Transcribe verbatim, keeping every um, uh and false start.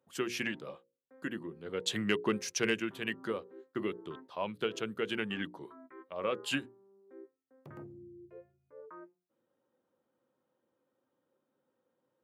독서실이다. 그리고 내가 책 몇 권 추천해 줄 테니까 그것도 다음 달 전까지는 읽고. 알았지?